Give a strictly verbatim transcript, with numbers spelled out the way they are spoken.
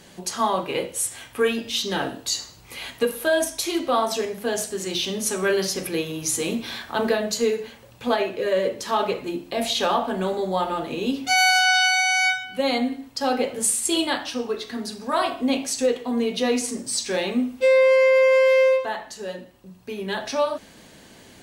targets for each note. The first two bars are in first position, so relatively easy. I'm going to play, uh, target the F sharp, a normal one on E, then target the C natural, which comes right next to it on the adjacent string, back to a B natural,